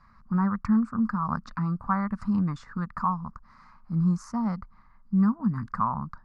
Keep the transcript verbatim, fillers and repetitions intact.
When I returned from college, I inquired of Hamish who had called, and he said no one had called.